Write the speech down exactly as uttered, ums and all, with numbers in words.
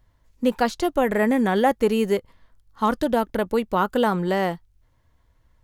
நீ கஷ்டப்படுறன்னு நல்லா தெரியுது, ஆர்த்தோ டாக்டர போய் பாக்கலாம்ல.